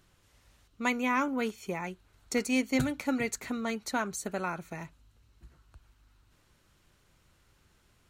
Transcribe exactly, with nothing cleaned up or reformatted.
Mae'n iawn weithiau, dydy e ddim yn cymryd cymaint o amser fel arfer.